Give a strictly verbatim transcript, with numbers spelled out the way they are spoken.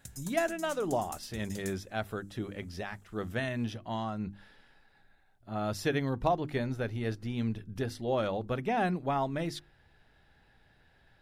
Yet another loss in his effort to exact revenge on uh, sitting Republicans that he has deemed disloyal. But again, while Mace